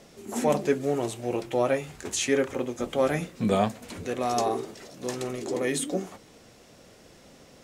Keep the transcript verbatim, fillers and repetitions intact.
Foarte bună zburătoare, cât și reproducătoare. Da. De la domnul Nicolaescu.